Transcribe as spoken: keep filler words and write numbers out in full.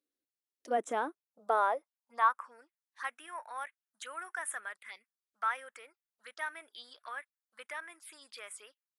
त्वचा, बाल, नाखून, हड्डियों और जोड़ों का समर्थन, बायोटिन, विटामिन ई और विटामिन सी जैसे